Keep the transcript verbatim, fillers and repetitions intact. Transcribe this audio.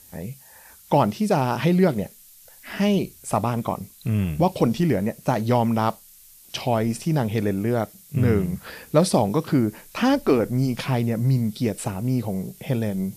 ก่อนที่จะให้เลือกเนี่ยให้สาบานก่อนว่าคนที่เหลือเนี่ยจะยอมรับช้อยส์ที่นางเฮเลนเลือกหนึ่งแล้วสองก็คือถ้าเกิดมีใครเนี่ยหมิ่นเกียรติสามีของเฮเลน